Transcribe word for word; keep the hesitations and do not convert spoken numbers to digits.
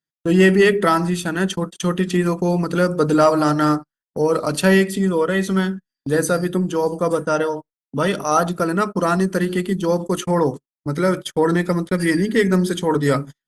तो ये भी एक ट्रांजिशन है, छोटी छोटी चीजों को मतलब बदलाव लाना। और अच्छा एक चीज और है इसमें, जैसा अभी तुम जॉब का बता रहे हो भाई, आजकल ना पुराने तरीके की जॉब को छोड़ो, मतलब छोड़ने का मतलब ये नहीं कि एकदम से छोड़ दिया,